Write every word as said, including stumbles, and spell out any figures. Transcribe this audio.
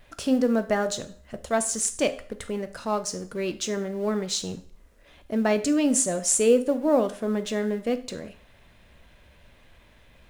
Kingdom of Belgium had thrust a stick between the cogs of the great German war machine, and by doing so saved the world from a German victory.